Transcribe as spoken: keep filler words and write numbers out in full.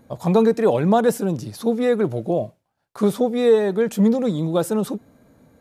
관광객들이 얼마를 쓰는지 소비액을 보고 그 소비액을 주민등록 인구가 쓰는 소